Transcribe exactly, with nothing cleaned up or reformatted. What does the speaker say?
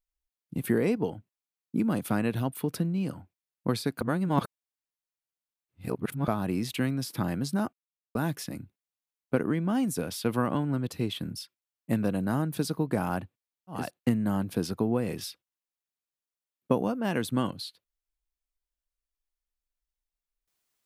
If you're able, you might find it helpful to kneel or sit covering him off. Hilbert's bodies during this time is not relaxing, but it reminds us of our own limitations and that a non-physical God is in non-physical ways. But what matters most